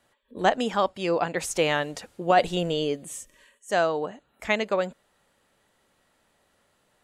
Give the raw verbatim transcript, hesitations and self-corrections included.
let me help you understand what he needs. So kind of going